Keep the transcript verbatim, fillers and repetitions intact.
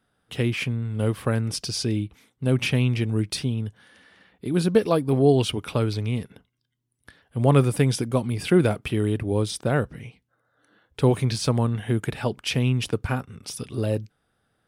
vacation, no friends to see, no change in routine. It was a bit like the walls were closing in. And one of the things that got me through that period was therapy. Talking to someone who could help change the patterns that led